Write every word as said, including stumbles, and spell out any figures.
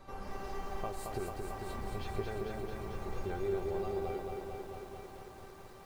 파스트 여기가 워낙 넓어.